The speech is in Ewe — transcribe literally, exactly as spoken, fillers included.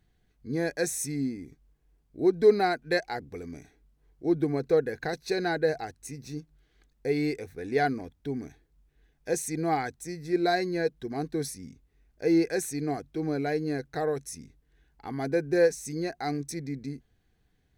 nye esi wodona ɖe agble me. Wo dometɔ ɖeka tsena ɖe ati dzi eye evelia nɔ tome. Esi nɔa ati dzi lae nye tomatosi eye esi nɔa tome lae nye karɔti, amadede si nye aŋutiɖiɖi.